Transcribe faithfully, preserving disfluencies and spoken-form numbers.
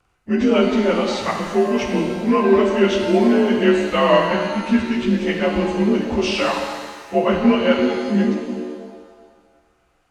Myndighederne har ellers rettet fokus mod et hundrede otteogfirs grunde efter at de giftige kemikalier er blevet fundet i Korsør, hvor et hundrede atten